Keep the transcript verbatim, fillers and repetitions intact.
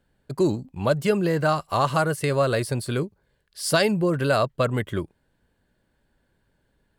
కు మద్యం లేదా ఆహార సేవా లైసెన్సులు, సైన్ బోర్డుల పర్మిట్లు.